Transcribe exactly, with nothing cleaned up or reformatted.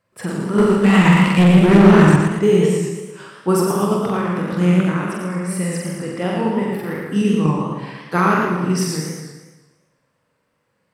to look back and realize that this was all a part of the plan. God's word says when the devil meant for evil, God will use for